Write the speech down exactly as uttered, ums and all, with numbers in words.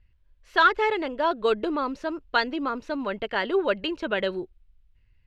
సాధారణంగా గొడ్డు మాంసం, పంది మాంసం వంటకాలు వడ్డించబడవు.